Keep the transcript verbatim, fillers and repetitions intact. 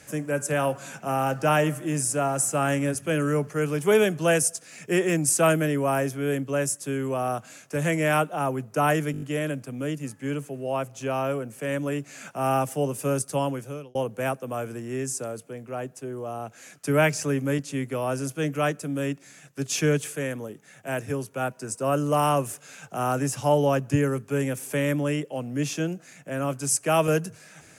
I think that's how uh, Dave is uh, saying it. It's been a real privilege. We've been blessed in so many ways. We've been blessed to uh, to hang out uh, with Dave again and to meet his beautiful wife, Jo, and family uh, for the first time. We've heard a lot about them over the years, so it's been great to uh, to actually meet you guys. It's been great to meet the church family at Hills Baptist. I love uh, this whole idea of being a family on mission, and I've discovered